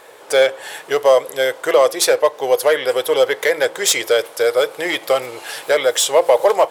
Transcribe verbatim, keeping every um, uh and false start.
Juba külad ise pakuvad välja või tuleb ikka enne küsida, et nüüd on jälle üks vaba kolmapäev.